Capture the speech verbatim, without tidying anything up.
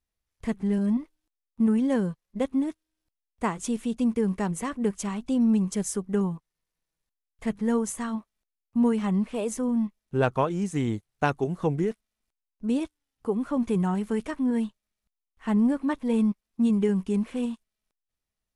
Thật lớn, núi lở, đất nứt. Tạ Chi Phi tinh tường cảm giác được trái tim mình chợt sụp đổ. Thật lâu sau, môi hắn khẽ run. Là có ý gì, ta cũng không biết. Biết, cũng không thể nói với các ngươi. Hắn ngước mắt lên, nhìn Đường Kiến Khê.